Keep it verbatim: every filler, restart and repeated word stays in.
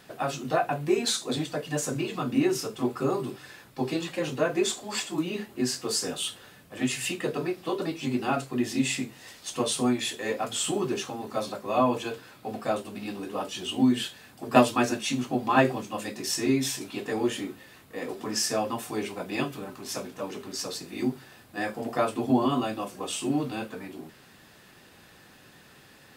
ajudar a des... a gente está aqui nessa mesma mesa, trocando, porque a gente quer ajudar a desconstruir esse processo. A gente fica também totalmente indignado quando existem situações é, absurdas, como o caso da Cláudia, como o caso do menino Eduardo Jesus, com casos mais antigos como o Maicon de noventa e seis, em que até hoje é, o policial não foi a julgamento, era policial militar, hoje é policial civil, né, como o caso do Juan lá em Nova Iguaçu, né, também do...